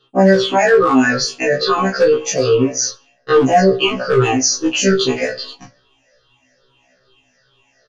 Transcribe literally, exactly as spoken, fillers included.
When the flight arrives and atomically obtains, and then increments the Q ticket.